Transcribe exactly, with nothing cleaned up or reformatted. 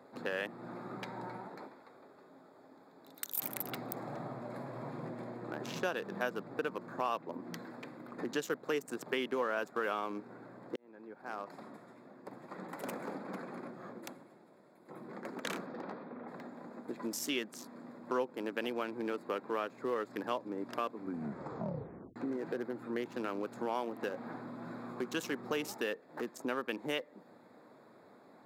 Okay. When I shut it, it has a bit of a problem. We just replaced this bay door as we're um in a new house. As you can see, it's broken. If anyone who knows about garage doors can help me, probably give me a bit of information on what's wrong with it. We just replaced it. It's never been hit.